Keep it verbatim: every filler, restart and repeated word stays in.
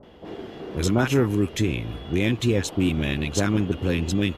As a matter of routine, the N T S B men examined the plane's maintenance